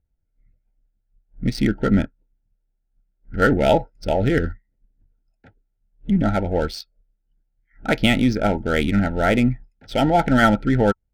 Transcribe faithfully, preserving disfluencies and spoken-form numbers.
Let me see your equipment. Very well. It's all here. You now have a horse. I can't use it. Oh, great. You don't have riding. So I'm walking around with three horses.